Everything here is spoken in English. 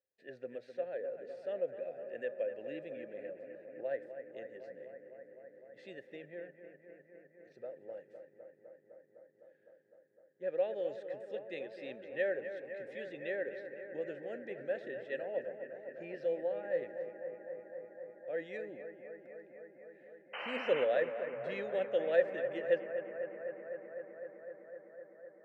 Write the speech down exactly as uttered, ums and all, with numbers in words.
is the Messiah, the Son of God, and that by believing you may have life in his name. You see the theme here? It's about life. Yeah, but all those conflicting, it seems, narratives, confusing narratives, well, there's one big message in all of them. He's alive. Are you? He's alive. Do you want the life that has...